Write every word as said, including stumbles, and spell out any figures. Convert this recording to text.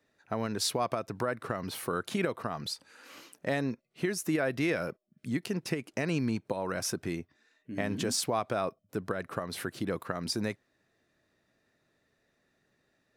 I wanted to swap out the breadcrumbs for keto crumbs. And here's the idea. You can take any meatball recipe mm-hmm. and just swap out the breadcrumbs for keto crumbs. And they